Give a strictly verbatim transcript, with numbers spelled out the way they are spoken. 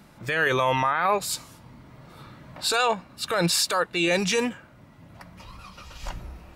very low miles. So let's go ahead and start the engine.